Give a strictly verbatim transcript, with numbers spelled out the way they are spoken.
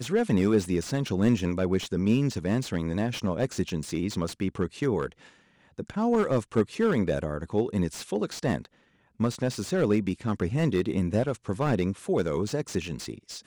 As revenue is the essential engine by which the means of answering the national exigencies must be procured, the power of procuring that article in its full extent must necessarily be comprehended in that of providing for those exigencies.